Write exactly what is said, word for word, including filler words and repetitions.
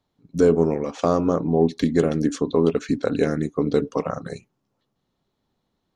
Devono la fama molti grandi fotografi italiani contemporanei.